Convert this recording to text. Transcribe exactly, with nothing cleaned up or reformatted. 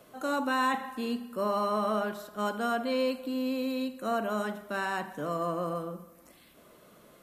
Kabácsikkal, s adalékig a ragypáccal.